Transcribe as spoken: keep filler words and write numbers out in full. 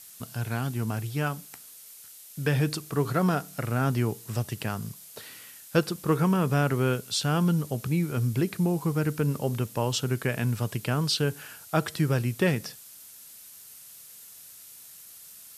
Radio Maria bij het programma Radio Vaticaan. Het programma waar we samen opnieuw een blik mogen werpen op de pauselijke en Vaticaanse actualiteit.